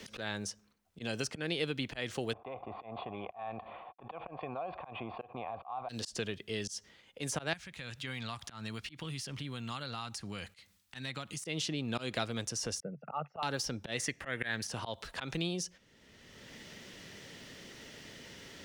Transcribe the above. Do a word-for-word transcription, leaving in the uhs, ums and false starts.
lands, you know, this can only ever be paid for with debt, essentially. And the difference in those countries, certainly as I've understood it, is in South Africa during lockdown, there were people who simply were not allowed to work. And they got essentially no government assistance outside of some basic programs to help companies